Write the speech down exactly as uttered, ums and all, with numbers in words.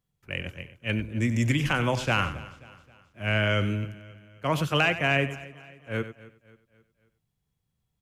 vereniging. En die, die drie gaan wel samen. Um, kansengelijkheid... Uh,